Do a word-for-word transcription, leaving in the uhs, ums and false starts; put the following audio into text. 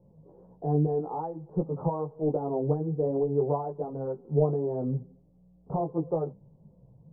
And then I took a car full down on Wednesday, and we arrived down there at one a.m. Conference started